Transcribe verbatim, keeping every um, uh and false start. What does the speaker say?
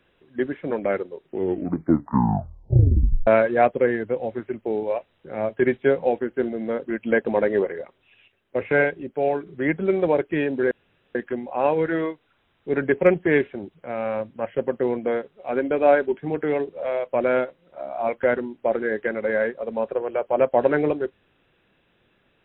Division ഉണ്ടായിരുന്നു. ഉടുപ്പൊക്കെ യാത്ര ചെയ്ത് ഓഫീസിൽ പോവുക, തിരിച്ച് ഓഫീസിൽ നിന്ന് വീട്ടിലേക്ക് മടങ്ങി വരിക. പക്ഷെ ഇപ്പോൾ വീട്ടിൽ നിന്ന് വർക്ക് ചെയ്യുമ്പോഴേക്കും ആ ഒരു ഒരു ഡിഫറൻസിയേഷൻ നഷ്ടപ്പെട്ടുകൊണ്ട് അതിൻ്റെതായ ബുദ്ധിമുട്ടുകൾ പല ആൾക്കാരും പറഞ്ഞു കേൾക്കാനിടയായി. അത് മാത്രമല്ല പല പഠനങ്ങളും